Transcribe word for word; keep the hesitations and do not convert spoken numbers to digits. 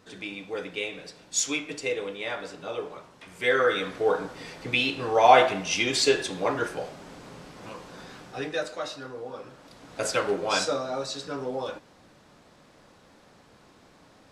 to be where the game is. Sweet potato and yam is another one. Very important. It can be eaten raw, you can juice it, it's wonderful. I think that's question number one. That's number one. So that was just number one.